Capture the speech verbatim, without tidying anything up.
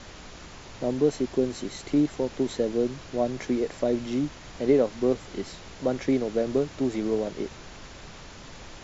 Number sequence IS T four two seven one three eight five G and Date of birth IS thirteen November two Zero one eight